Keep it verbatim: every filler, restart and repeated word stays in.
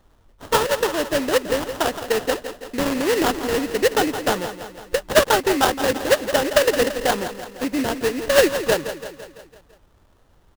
సానంద హోటల్లో బ్రేక్ఫాస్ట్ చేసాం. నేను నా స్నేహితుడిని కలుస్తాము. పిచ్చాపాటి మాట్లాడుతూ గంటలు గడుపుతాము. ఇది నాకు ఎంతో ఇష్టం.